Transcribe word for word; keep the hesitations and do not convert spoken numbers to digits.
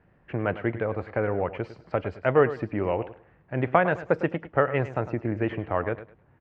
metric the autoscaler watches, such as average C P U load, and define a specific per-instance utilization target,